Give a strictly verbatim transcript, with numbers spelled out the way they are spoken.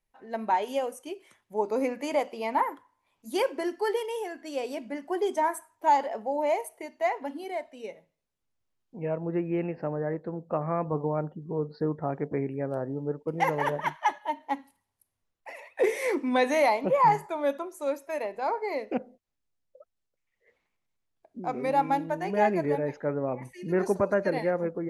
लंबाई है उसकी, वो तो हिलती रहती है ना। ये बिल्कुल ही नहीं हिलती है, ये बिल्कुल ही जहाँ स्थिर वो है, स्थित है, वहीं रहती है। यार मुझे ये नहीं समझ आ रही, तुम कहाँ भगवान की गोद से उठा के पहेलियां ला रही हो, मेरे को नहीं समझ आ मजे आएंगे आज रही। तुम्हें, तुम सोचते रह जाओगे। अब मेरा मन पता है नहीं, क्या मैं नहीं कर दे रहा है, रहा मैं इसका जवाब, ऐसे ही मेरे तुम्हें को पता सोचते चल रहने गया, मेरे को दूंगी।